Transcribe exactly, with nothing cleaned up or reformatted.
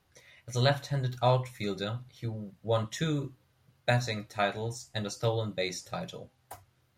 As a left-handed outfielder, he won two batting titles and a stolen base title.